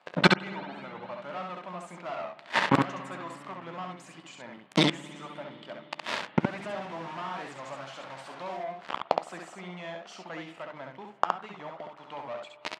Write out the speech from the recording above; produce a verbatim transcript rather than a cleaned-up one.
Drugiego głównego bohatera, Nortona Sinclaira, walczącego z problemami psychicznymi i schizofrenikiem. Nawiedzają go mary związane z czarną stodołą, obsesyjnie szuka jej fragmentów, aby ją odbudować.